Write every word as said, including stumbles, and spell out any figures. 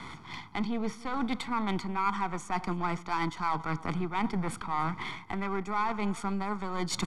And he was so determined to not have a second wife die in childbirth that he rented this car, and they were driving from their village to